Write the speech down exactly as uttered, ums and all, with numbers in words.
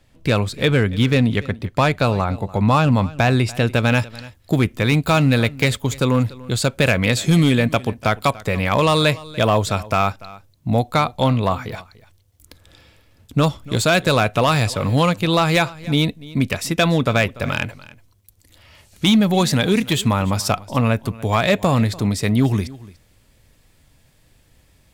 alus Ever Given jökötti paikallaan koko maailman pällisteltävänä, kuvittelin kannelle keskustelun, jossa perämies hymyillen taputtaa kapteenia olalle ja lausahtaa, moka on lahja. No, jos ajatellaan, että lahja se on huonokin lahja, niin mitä sitä muuta väittämään? Viime vuosina yritysmaailmassa on alettu puhua epäonnistumisen juhlista.